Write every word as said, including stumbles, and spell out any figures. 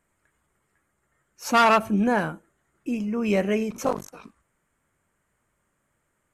Ṣara tenna: Illu yerra-iyi d taḍsa.